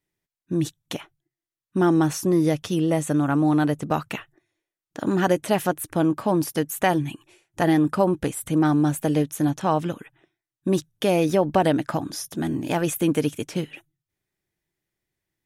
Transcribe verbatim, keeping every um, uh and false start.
Micke, mammas nya kille sedan några månader tillbaka. De hade träffats på en konstutställning där en kompis till mamma ställde ut sina tavlor. Micke jobbade med konst, men jag visste inte riktigt hur.